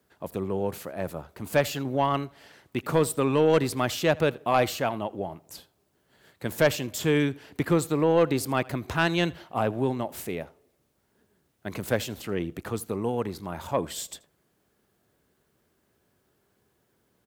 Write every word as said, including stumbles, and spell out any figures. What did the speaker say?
of the Lord forever. Confession one, because the Lord is my shepherd, I shall not want. Confession two, because the Lord is my companion, I will not fear. And confession three, because the Lord is my host,